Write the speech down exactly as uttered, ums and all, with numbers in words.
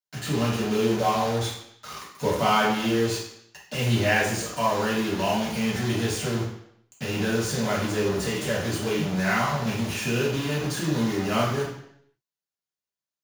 two hundred million dollars for five years, and he has this already long injury history, and he doesn't seem like he's able to take care of his weight now when he should be able to when you're younger.